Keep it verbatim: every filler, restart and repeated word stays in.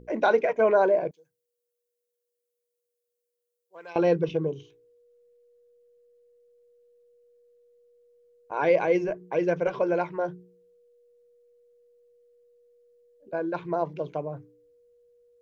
انت عليك اكله وانا عليا اكله، وانا عليا البشاميل. عاي... عايزه عايزه فراخ ولا لحمه؟ لا، اللحمه افضل طبعا.